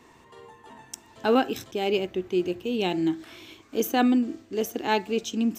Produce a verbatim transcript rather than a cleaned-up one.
ئەوە ئیختیاری ئەتۆ تێی دەکەی یان نا. ئێستا من لەسەر ئاگرێکی نیم